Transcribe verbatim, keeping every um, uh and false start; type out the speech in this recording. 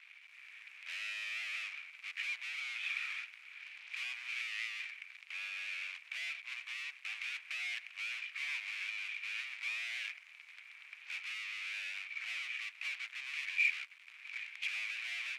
Republican leadership. Charlie Hallett